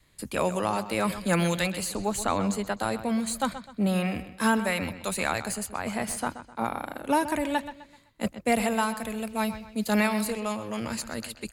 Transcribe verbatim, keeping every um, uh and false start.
ja ovulaatio ja muutenkin suvussa on sitä taipumusta, niin hän vei mut tosi aikaisessa vaiheessa ää, lääkärille, että perhelääkärille vai mitä ne on silloin ollut noissa kaikissa